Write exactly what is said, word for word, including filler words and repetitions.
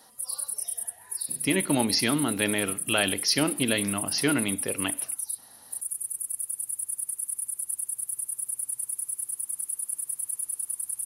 Tiene como misión mantener la elección y la innovación en Internet.